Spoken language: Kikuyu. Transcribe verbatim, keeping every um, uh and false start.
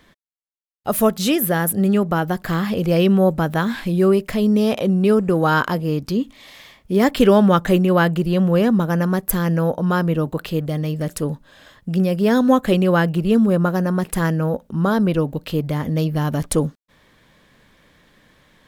Fort Jesus nĩ nyũmba thaka ĩrĩa ĩ Mombatha yũĩkaine nĩ ũndũ wa agendi, yakirwo mwaka-inĩ wa ngiri ĩmwe magana matano ma mĩrongo kenda na ithatũ nginyagia mwaka-inĩ wa ngiri ĩmwe magana matano ma mĩrongo kenda na ithathatũ.